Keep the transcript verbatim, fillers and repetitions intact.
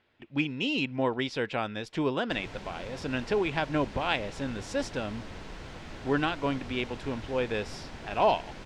we need more research on this to eliminate the bias, and until we have no bias in the system, we're not going to be able to employ this at all.